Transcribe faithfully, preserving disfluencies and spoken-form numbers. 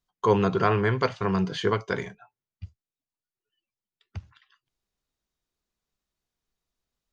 com naturalment per fermentació bacteriana.